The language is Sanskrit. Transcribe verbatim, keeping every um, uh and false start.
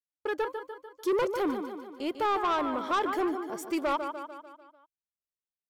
किमर्थम् एतावान् महार्घम् अस्ति वा?